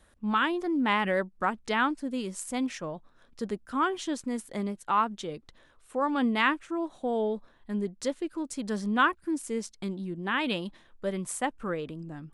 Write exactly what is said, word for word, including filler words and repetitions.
Mind and matter, brought down to the essential, to the consciousness and its object, form a natural whole, and the difficulty does not consist in uniting, but in separating them.